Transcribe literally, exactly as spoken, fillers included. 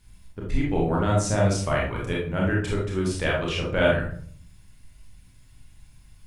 The people were not satisfied with it and undertook to establish a better.